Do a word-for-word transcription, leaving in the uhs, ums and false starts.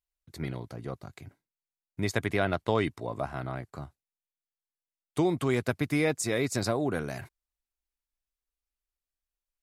minulta jotakin. Niistä piti aina toipua vähän aikaa. Tuntui, että piti etsiä itsensä uudelleen.